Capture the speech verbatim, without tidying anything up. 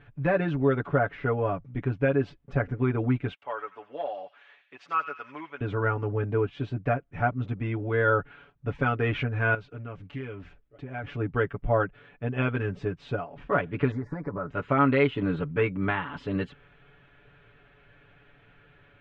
that is where the cracks show up, because that is technically the weakest part of the wall. It's not that the movement is around the window, it's just that that happens to be where the foundation has enough give to actually break apart and evidence itself. Right, because you think about it, the foundation is a big mass, and it's